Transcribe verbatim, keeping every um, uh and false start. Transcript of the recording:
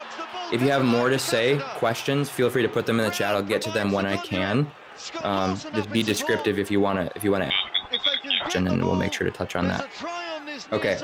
If you have more to say, questions, feel free to put them in the chat. I'll get to them when I can. Um, just be descriptive if you want to, if you want to ask, and then we'll make sure to touch on that. Okay.